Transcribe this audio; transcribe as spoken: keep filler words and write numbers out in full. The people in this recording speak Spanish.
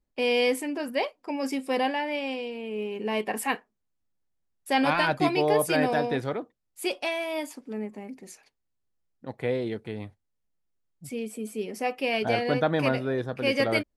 Es en dos D, como si fuera la de la de Tarzán. O sea, no tan Ah, cómica, tipo Planeta del sino... Tesoro. Sí, eso, Planeta del Tesoro. Ok, ok. Sí, sí, sí. O sea, que A ver, ella, cuéntame más que, de esa que ella película, a ver.